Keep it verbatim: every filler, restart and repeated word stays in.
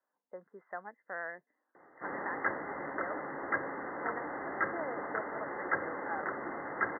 Thank you so much for coming back to the video. And I wanted to give a little preview of